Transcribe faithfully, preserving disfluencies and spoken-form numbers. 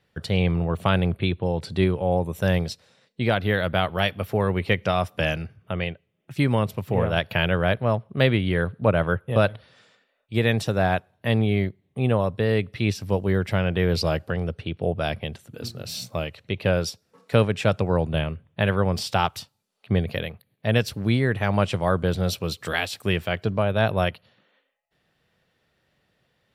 team, and we're finding people to do all the things. You got here about right before we kicked off, Ben. I mean, a few months before yeah. that, kind of, right? Well, maybe a year, whatever. Yeah. But you get into that, and you, you know, a big piece of what we were trying to do is like bring the people back into the business, like because COVID shut the world down and everyone stopped communicating. And it's weird how much of our business was drastically affected by that. Like,